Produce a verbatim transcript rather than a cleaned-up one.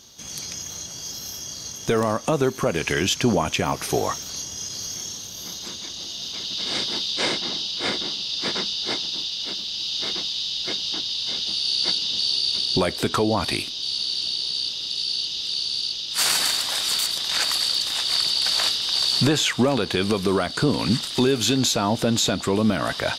There are other predators to watch out for. Like the coati. This relative of the raccoon lives in South and Central America.